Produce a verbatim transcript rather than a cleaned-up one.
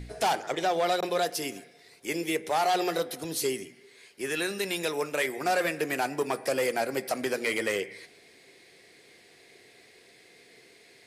அப்படிதான் உலகம் பூரா செய்தி, இந்திய பாராளுமன்றத்துக்கும் செய்தி. இதிலிருந்து நீங்கள் ஒன்றை உணர வேண்டும் என் அன்பு மக்களே, என் அருமை தம்பி தங்கைகளே.